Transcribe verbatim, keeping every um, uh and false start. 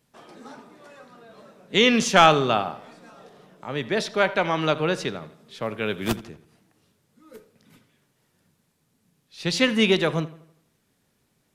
ইনশাআল্লাহ। আমি বেশ কয়েকটা মামলা করেছিলাম সরকারের বিরুদ্ধে। শেষের দিকে যখন